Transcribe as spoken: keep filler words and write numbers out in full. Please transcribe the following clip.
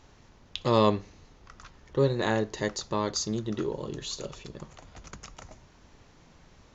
Um, go ahead and add a text box. You need to do all your stuff, you know.